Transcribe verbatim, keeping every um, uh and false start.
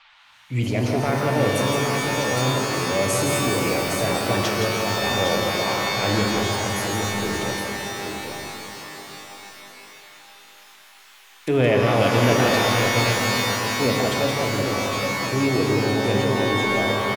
羽田出发之后，自己和司机有点在换车，然后他越过对，那我真的是越过车太多了，所以我就变成了